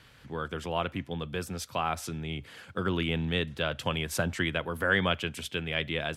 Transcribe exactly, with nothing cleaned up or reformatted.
where there's a lot of people in the business class in the early and mid uh, twentieth century that were very much interested in the idea as